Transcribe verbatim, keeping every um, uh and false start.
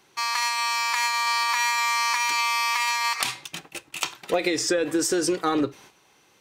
Like I said, this isn't on the